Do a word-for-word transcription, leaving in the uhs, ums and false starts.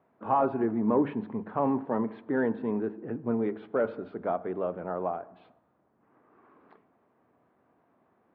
Positive emotions can come from experiencing this when we express this agape love in our lives.